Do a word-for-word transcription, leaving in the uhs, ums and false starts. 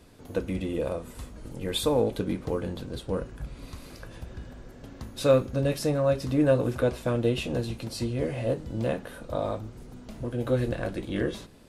the beauty of your soul to be poured into this work. So the next thing I like to do, now that we've got the foundation, as you can see here, head, neck, um, we're going to go ahead and add the ears.